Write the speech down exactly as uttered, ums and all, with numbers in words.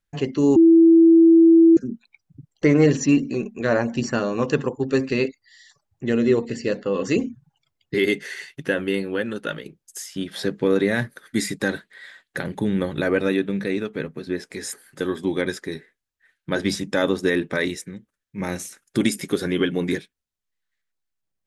que tú ten el sí garantizado, no te preocupes que yo le digo que sí a todo, ¿sí? Sí, y también, bueno, también sí se podría visitar Cancún, ¿no? La verdad yo nunca he ido, pero pues ves que es de los lugares que más visitados del país, ¿no? Más turísticos a nivel mundial.